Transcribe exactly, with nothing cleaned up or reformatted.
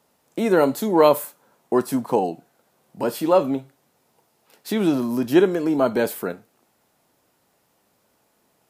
Either I'm too rough or too cold, but she loved me. She was legitimately my best friend.